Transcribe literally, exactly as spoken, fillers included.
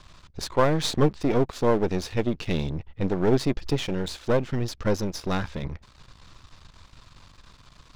The squire smote the oak floor with his heavy cane, and the rosy petitioners fled from his presence laughing.